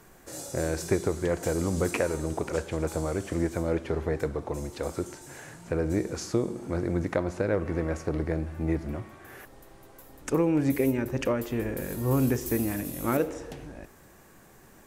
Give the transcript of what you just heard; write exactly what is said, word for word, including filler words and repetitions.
ስቴት ኦፍ ዘ አርት አይደሉም በቂ አይደሉም ቁጥራቸው ለተማሪዎች ሁሉ የተማሪዎች ወርፋ የጠበቁ ነው የሚጫወቱት ስለዚህ እሱ ሙዚቃ መሳሪያ ሁሉ ጊዜ የሚያስፈልገን ኒድ ነው ጥሩ ሙዚቀኛ ተጫዋች በሆን ደስተኛ ነኝ ማለት